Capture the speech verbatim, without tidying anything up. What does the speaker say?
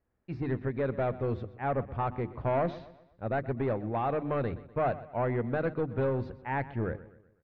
Easy to forget about those out-of-pocket costs. Now, that could be a lot of money, but are your medical bills accurate?